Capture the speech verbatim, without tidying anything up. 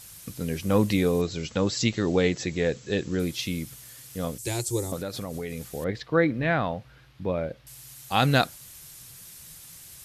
And there's no deals. There's no secret way to get it really cheap. You know, that's what I'm, that's what I'm waiting for. It's great now, but I'm not